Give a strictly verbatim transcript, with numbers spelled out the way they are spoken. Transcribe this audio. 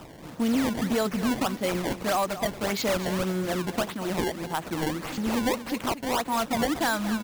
we need to be able to do something for all the frustration and, and the depression we had in the past few months. We worked to capitalize on our momentum